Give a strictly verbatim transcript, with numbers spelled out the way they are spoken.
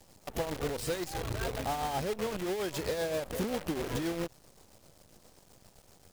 Falando com vocês, a reunião de hoje é fruto de um